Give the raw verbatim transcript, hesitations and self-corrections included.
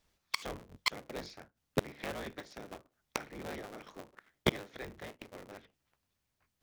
Son sorpresa, ligero y pesado, arriba y abajo, y al frente y volver.